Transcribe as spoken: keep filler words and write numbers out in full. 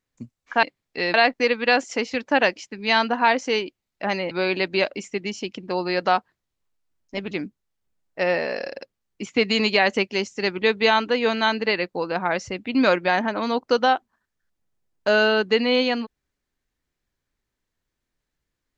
Ka- e, karakteri biraz şaşırtarak işte bir anda her şey hani böyle bir istediği şekilde oluyor da ne bileyim e, istediğini gerçekleştirebiliyor. Bir anda yönlendirerek oluyor her şey. Bilmiyorum yani hani o noktada e, deneye yanıl